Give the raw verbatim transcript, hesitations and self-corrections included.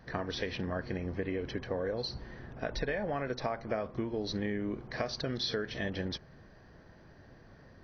conversation marketing video tutorials. Uh, today I wanted to talk about Google's new custom search engines.